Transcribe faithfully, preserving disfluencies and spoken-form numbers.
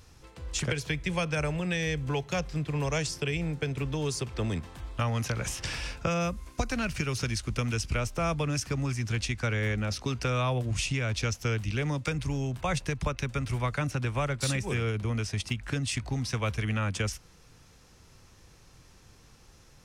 Și că... perspectiva de a rămâne blocat într-un oraș străin pentru două săptămâni. Am înțeles. Uh, poate n-ar fi rău să discutăm despre asta. Bănuiesc că mulți dintre cei care ne ascultă au și această dilemă. Pentru Paște, poate pentru vacanța de vară, că n-ai de unde să știi când și cum se va termina această